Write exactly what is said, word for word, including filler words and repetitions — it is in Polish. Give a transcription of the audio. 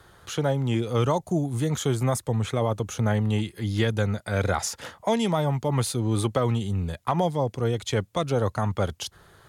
przynajmniej roku. Większość z nas pomyślała to przynajmniej jeden raz. Oni mają pomysł zupełnie inny, a mowa o projekcie Pajero Camper cztery.